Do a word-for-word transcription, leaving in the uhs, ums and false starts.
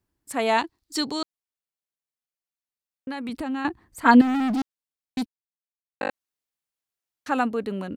साया जोबोद बिथाङा सानोमोन दि खालामबोदोंमोन।